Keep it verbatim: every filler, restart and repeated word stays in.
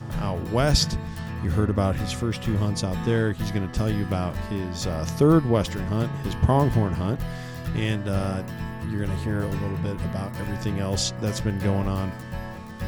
out west. You heard about his first two hunts out there. He's going to tell you about his uh, third western hunt, his pronghorn hunt, and uh, you're going to hear a little bit about everything else that's been going on